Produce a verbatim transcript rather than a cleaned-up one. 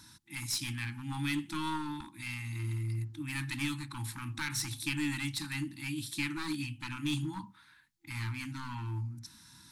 eh, si en algún momento eh, hubieran tenido que confrontarse izquierda y derecha, de, eh, izquierda y peronismo, eh, habiendo